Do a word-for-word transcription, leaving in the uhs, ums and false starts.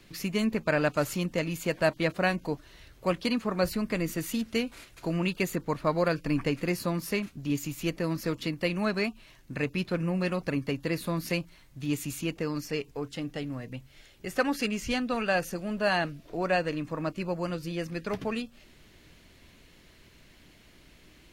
Occidente para la paciente Alicia Tapia Franco. Cualquier información que necesite, comuníquese por favor al treinta y tres once, diecisiete once ochenta y nueve. Repito el número treinta y tres once, diecisiete once ochenta y nueve. Estamos iniciando la segunda hora del informativo Buenos Días Metrópoli.